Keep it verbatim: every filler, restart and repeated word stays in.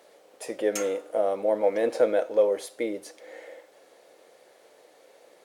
to give me uh, more momentum at lower speeds.